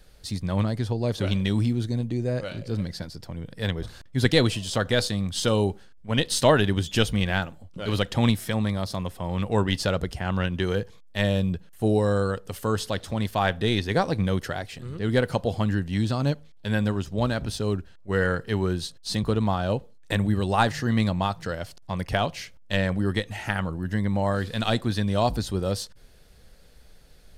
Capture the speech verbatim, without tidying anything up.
He's known Ike his whole life, so right. he knew he was going to do that. Right. It doesn't make sense that Tony would. Anyways, he was like, yeah, we should just start guessing. So when it started, it was just me and Animal. Right. It was like Tony filming us on the phone, or we'd set up a camera and do it. And for the first like twenty-five days, they got like no traction. Mm-hmm. They would get a couple hundred views on it. And then there was one episode where it was Cinco de Mayo, and we were live streaming a mock draft on the couch, and we were getting hammered. We were drinking margs, and Ike was in the office with us.